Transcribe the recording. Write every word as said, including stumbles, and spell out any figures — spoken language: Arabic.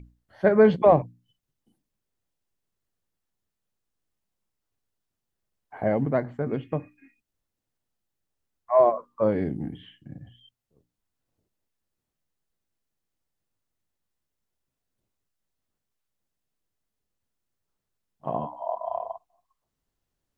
قشطة. حيوان بتاع كسر قشطة. اه طيب مش مش اه